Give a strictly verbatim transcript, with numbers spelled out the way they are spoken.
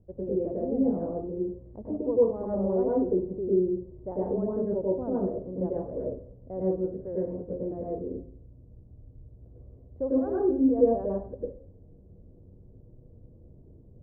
with the H I V analogy, I think we're far more likely to see that wonderful plummet in death rates, as was experienced with H I V. So how does G C S F